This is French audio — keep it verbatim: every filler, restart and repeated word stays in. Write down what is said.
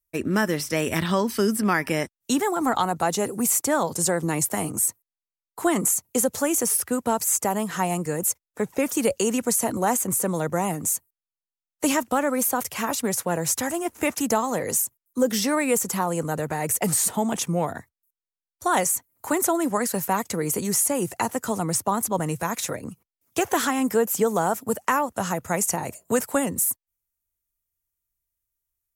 Mother's Day at Whole Foods Market. Even when we're on a budget, we still deserve nice things. Quince is a place to scoop up stunning high-end goods for fifty to eighty percent less than similar brands. They have buttery soft cashmere sweaters starting at fifty dollars, luxurious Italian leather bags, and so much more. Plus, Quince only works with factories that use safe, ethical, and responsible manufacturing. Get the high-end goods you'll love without the high price tag with Quince.